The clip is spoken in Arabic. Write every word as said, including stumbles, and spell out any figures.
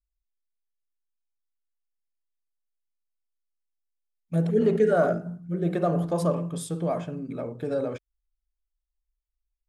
ما تقول لي كده، قول لي كده مختصر قصته، عشان لو كده لو